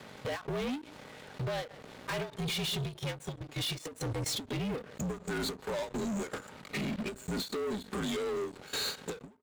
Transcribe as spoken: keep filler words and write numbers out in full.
that way, but I don't think she should be canceled because she said something stupid either. But there's a problem there. If the story's pretty old,